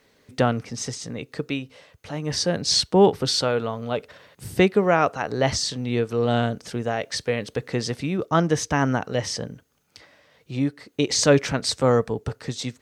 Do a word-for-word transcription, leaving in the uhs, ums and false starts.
done consistently. It could be playing a certain sport for so long. Like, figure out that lesson you've learned through that experience, because if you understand that lesson, you it's so transferable, because you've